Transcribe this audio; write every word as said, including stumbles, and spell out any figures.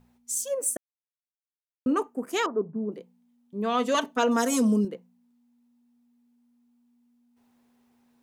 Siin nokku kewɗo duunde ñoojor palmarin munde